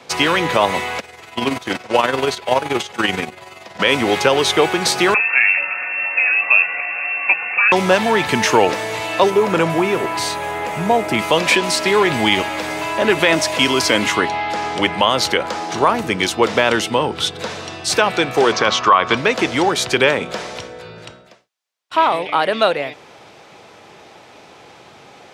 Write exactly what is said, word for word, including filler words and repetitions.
Steering column. Bluetooth wireless audio streaming. Manual telescoping steering. Memory control. Aluminum wheels. Multifunction steering wheel. And advanced keyless entry. With Mazda, driving is what matters most. Stop in for a test drive and make it yours today. Hall Automotive.